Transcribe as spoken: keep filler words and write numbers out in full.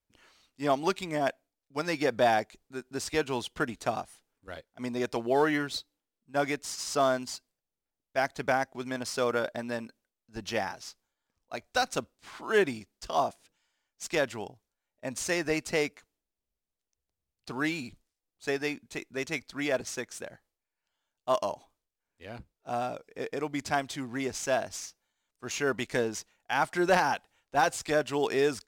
you know, I'm looking at when they get back, the, the schedule is pretty tough. Right. I mean, they get the Warriors, Nuggets, Suns, back-to-back with Minnesota, and then the Jazz. Like, that's a pretty tough schedule. And say they take three, say they t- they take three out of six there. Uh-oh. Yeah. Uh, it, it'll be time to reassess for sure, because after that, that schedule is